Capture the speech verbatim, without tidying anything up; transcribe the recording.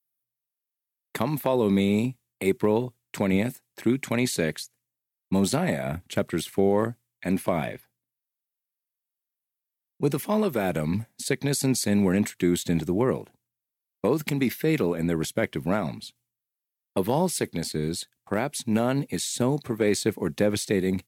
Come Follow Me, April twentieth through twenty-sixth, Mosiah, chapters four and five. With the fall of Adam, sickness and sin were introduced into the world. Both can be fatal in their respective realms. Of all sicknesses, perhaps none is so pervasive or devastating